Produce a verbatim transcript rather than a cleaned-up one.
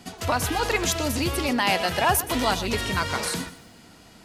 Посмотрим, что зрители на этот раз подложили в кинокассу.